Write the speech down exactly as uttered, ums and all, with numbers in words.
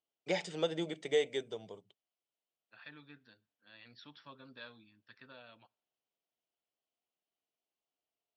نجحت في المادة دي وجِبت جيد جدًا برضه. ده حلو جدًا، آآ يعني صُدفة جامدة أوي، أنت كده م